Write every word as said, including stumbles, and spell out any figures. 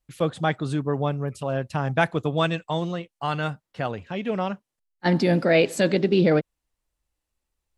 Folks, Michael Zuber, one rental at a time, back with the one and only Anna Kelly. How you doing, Anna? I'm doing great. So good to be here with you.